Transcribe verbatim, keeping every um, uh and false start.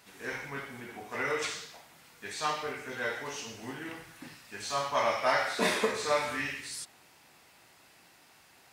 έχουμε την υποχρέωση και σαν Περιφερειακό Συμβούλιο και σαν παρατάξεις και σαν διοίκηση